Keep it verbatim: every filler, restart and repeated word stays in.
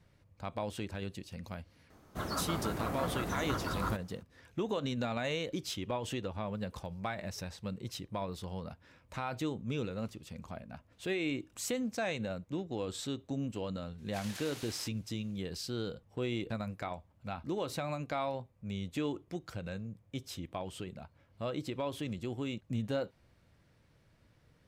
他报税他有九千块，妻子他报税他有九千块钱。如果你拿来一起报税的话，我们讲 combined assessment 一起报的时候呢，他就没有了那个九千块呢。所以现在呢，如果是工作呢，两个的薪金也是会相当高。那如果相当高，你就不可能一起报税的，然后一起报税你就会你的